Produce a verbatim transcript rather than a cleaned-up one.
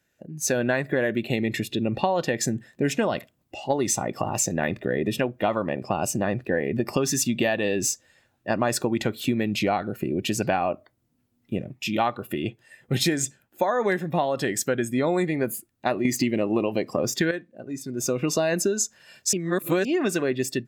And so in ninth grade, I became interested in politics, and there's no like poli-sci class in ninth grade. There's no government class in ninth grade. The closest you get is at my school, we took human geography, which is about, you know, geography, which is far away from politics, but is the only thing that's at least even a little bit close to it, at least in the social sciences. So it was a way just to